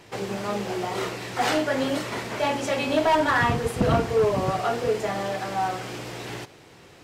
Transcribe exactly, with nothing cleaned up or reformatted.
नहुँला त्यही पनि त्यहाँ पछाडि नेपालमा आएपछि अर्को अर्को एकजना